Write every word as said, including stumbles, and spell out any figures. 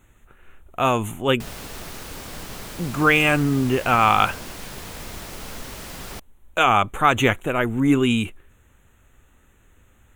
of like grand uh, uh, project that I really